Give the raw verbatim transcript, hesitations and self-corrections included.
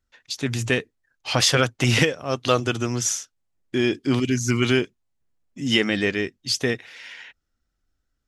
İşte biz de haşerat diye adlandırdığımız e, ıvırı zıvırı yemeleri, işte